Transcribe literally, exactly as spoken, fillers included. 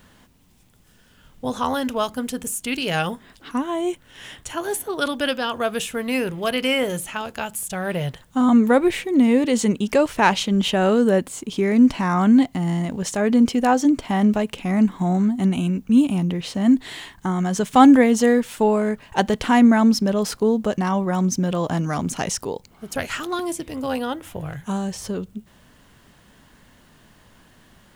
Well, Holland, welcome to the studio. Hi. Tell us a little bit about Rubbish Renewed, what it is, how it got started. Um, Rubbish Renewed is an eco-fashion show that's here in town, and it was started in two thousand ten by Karen Holm and Amy Anderson um, as a fundraiser for, at the time, Realms Middle School, but now Realms Middle and Realms High School. That's right. How long has it been going on for? Uh, so...